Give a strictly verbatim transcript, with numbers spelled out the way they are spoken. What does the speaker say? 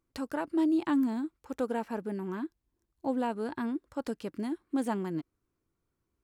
एथ'ग्राब मानि आङो फट'ग्राफारबो नङा, अब्लाबो आं फट' खेबनो मोजां मोनो।